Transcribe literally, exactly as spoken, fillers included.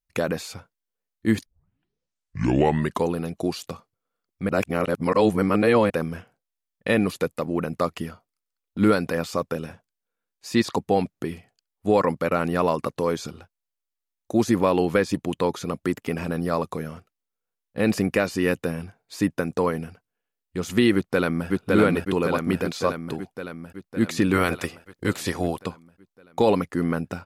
kädessä. Yht lammikollinen kusta. Meidän rouvemme joitemme. Ennustettavuuden takia. Lyöntejä satelee. Sisko pomppii, vuoron perään jalalta toiselle. Kusi valuu vesiputouksena pitkin hänen jalkojaan. Ensin käsi eteen, sitten toinen. Jos viivyttelemme, lyönnit tulevat miten sattuu. Yksi lyönti, yksi huuto. Kolmekymmentä,